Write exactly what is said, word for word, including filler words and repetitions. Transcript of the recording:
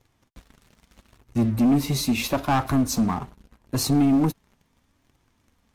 Di ddunit-is yectaq aɛeqqa n ttmeṛ, asmi yemmut